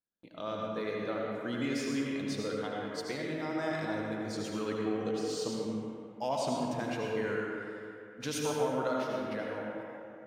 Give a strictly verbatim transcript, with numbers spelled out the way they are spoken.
uh, that they had done previously, and so they're kind of expanding on that, and I think this is really cool. There's some awesome potential here just for harm reduction in general.